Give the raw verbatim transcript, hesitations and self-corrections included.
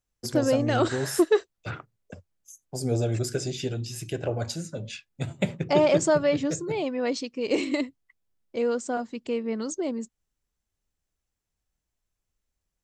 Os meus Também não. amigos, os meus amigos que assistiram disse que é traumatizante. É, eu só vejo os memes, eu achei que eu só fiquei vendo os memes.